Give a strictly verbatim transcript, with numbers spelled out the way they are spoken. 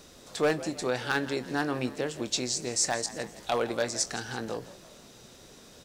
twenty to one hundred nanometers, which is the size that our devices can handle.